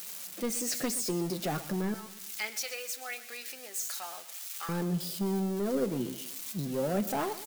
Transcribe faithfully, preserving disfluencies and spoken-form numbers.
This is Christine DiGiacomo, and today's morning briefing is called On Humility. Your thoughts?